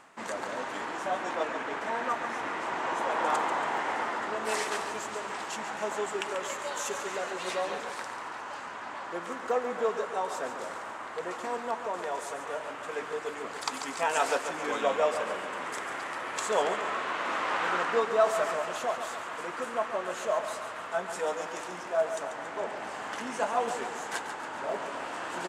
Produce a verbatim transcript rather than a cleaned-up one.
İnsanlık anlamda kendi yapmışlar. Bunları Christmas çift puzzles or shifted levels of them. They go rebuild the L center, but they can't knock on the L center until they build a new one. You can't have that two years old L center. So they're going to build the L center on the shops. But they couldn't knock on the shops until they give these guys something to go. These are houses, right?